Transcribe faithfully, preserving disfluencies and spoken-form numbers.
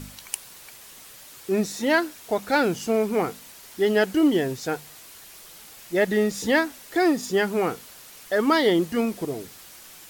Nsia kɔka nson ho a yɛnya du mmiɛnsa. Yɛde nsia ka nsia ho a ɛma yɛn du nkron.